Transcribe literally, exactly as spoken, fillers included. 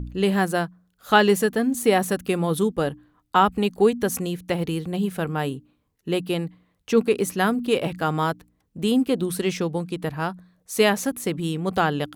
لہذا خالصتاً سیاست کے موضوع پر آپ نے کوئی تصنیف تحریر نہیں فرمائی لیکن چونکہ اسلام کے احکامات دین کے دوسرے شعبوں کی طرح سیاست سے بھی متعلق